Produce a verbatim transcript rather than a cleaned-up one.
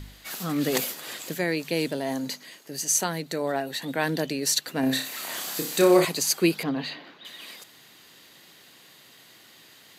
On the, the very gable end, there was a side door out, and Grandaddy used to come out. The door had a squeak on it.